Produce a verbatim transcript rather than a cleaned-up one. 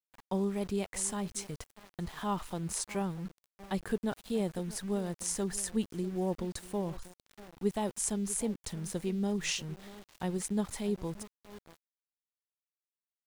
already excited and half unstrung, I could not hear those words so sweetly warbled forth. Without some symptoms of emotion, I was not able to